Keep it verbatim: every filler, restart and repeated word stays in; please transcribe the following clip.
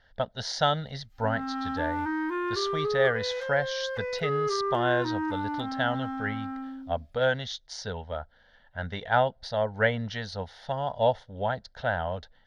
But the sun is bright today, the sweet air is fresh, the tin spires of the little town of Brieg are burnished silver, and the Alps are ranges of far-off white cloud